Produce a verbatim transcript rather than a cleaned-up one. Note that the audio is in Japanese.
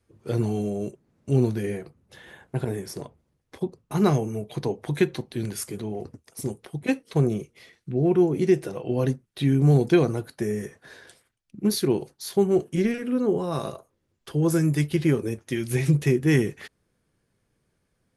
あの、もので、なんかね、その、ポ、穴のことをポケットって言うんですけど、そのポケットにボールを入れたら終わりっていうものではなくて、むしろその入れるのは当然できるよねっていう前提で、